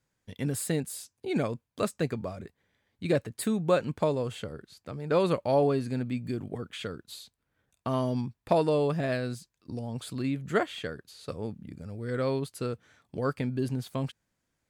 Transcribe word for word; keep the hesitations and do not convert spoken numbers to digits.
In a sense, you know, let's think about it. You got the two button polo shirts. I mean, those are always going to be good work shirts. Um, Polo has long sleeve dress shirts, so you're going to wear those to work and business function.